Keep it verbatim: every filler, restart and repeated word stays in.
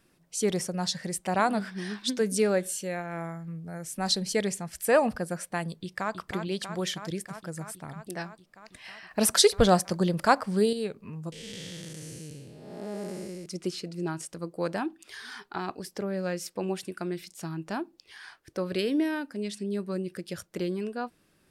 сервиса в наших ресторанах, mm-hmm. что делать э, с нашим сервисом в целом в Казахстане и как и привлечь как, больше как, туристов как, в Казахстан. Как, да. Расскажите, пожалуйста, Гулим, как вы две тысячи двенадцатого года а, устроилась помощником официанта. В то время, конечно, не было никаких тренингов.